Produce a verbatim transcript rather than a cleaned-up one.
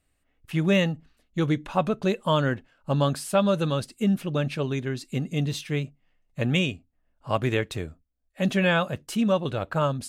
If you win, you'll be publicly honored amongst some of the most influential leaders in industry, and me, I'll be there too. Enter now at T Mobile dot com